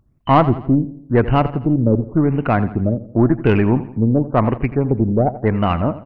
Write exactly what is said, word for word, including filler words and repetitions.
ആ വ്യക്തി യഥാർത്ഥത്തിൽ മരിച്ചുവെന്ന് കാണിക്കുന്ന ഒരു തെളിവും നിങ്ങൾ സമർപ്പിക്കേണ്ടതില്ല എന്നാണ്